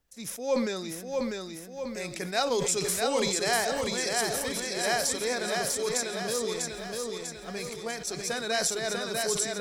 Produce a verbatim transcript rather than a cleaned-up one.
Four million, four million, four million, and Canelo and took Canelo forty of that, forty Plant took fifty of that, so they had another fourteen million. I mean, Plant took ten of that, so they had another fourteen.